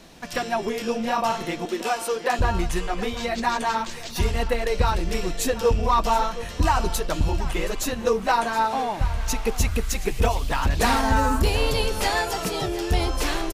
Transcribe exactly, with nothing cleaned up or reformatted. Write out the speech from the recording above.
Chanya wilo myaba de go be run so danda ni jinna me and nana yine tere gani me go chillo mwaba la lu chit dam ho bu ge da chillo la da chicka chicka chicka dog da da da